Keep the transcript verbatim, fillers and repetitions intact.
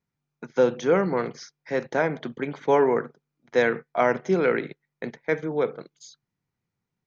The Germans had time to bring forward their artillery and heavy weapons.